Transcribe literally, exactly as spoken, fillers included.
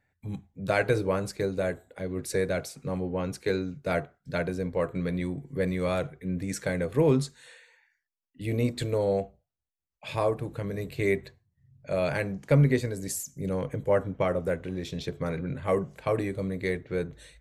M- that is one skill that I would say that's number one skill that that is important when you when you are in these kind of roles. You need to know how to communicate, uh, and communication is this, you know, important part of that relationship management. How how do you communicate with